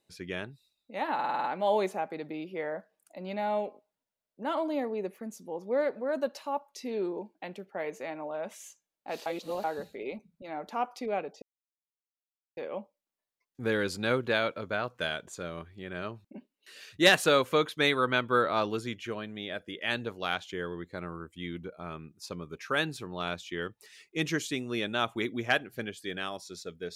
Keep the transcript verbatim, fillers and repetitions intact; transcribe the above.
again. Yeah, I'm always happy to be here. And you know, not only are we the principals, we're we're the top two enterprise analysts at Geography. You know, top two out of two. two. There is no doubt about that. So, you know. Yeah, so folks may remember uh, Lizzie joined me at the end of last year where we kind of reviewed um, some of the trends from last year. Interestingly enough, we, we hadn't finished the analysis of this